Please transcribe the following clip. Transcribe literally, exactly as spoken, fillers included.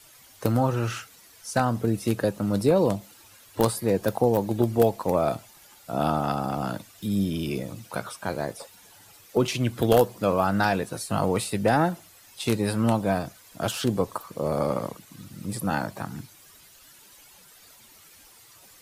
ты можешь сам прийти к этому делу после такого глубокого э, и, как сказать, очень плотного анализа самого себя, через много ошибок, э, не знаю, там,